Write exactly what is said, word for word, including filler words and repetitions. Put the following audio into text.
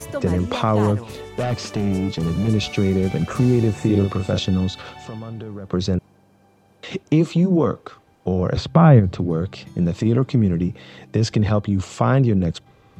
that empower backstage and administrative and creative theater professionals from underrepresented. If you work or aspire to work in the theater community, this can help you find your next